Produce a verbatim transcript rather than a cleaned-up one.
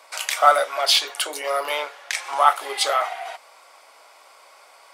Holla at my shit too, you know what I mean? I'm rocking with y'all.